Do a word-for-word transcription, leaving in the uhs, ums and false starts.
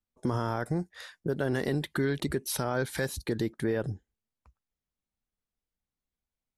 In Kopenhagen wird eine endgültige Zahl festgelegt werden.